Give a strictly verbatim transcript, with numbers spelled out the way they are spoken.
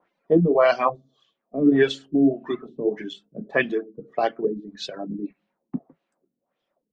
In the warehouse, only a small group of soldiers attended the flag-raising ceremony.